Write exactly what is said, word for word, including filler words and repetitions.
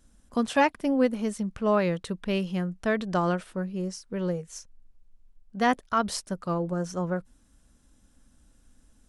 contracting with his employer to pay him thirty dollars for his release. That obstacle was overcome.